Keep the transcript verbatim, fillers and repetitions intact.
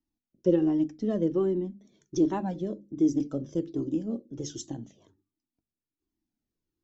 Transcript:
pero a la lectura de Boehme llegaba yo desde el concepto griego de sustancia.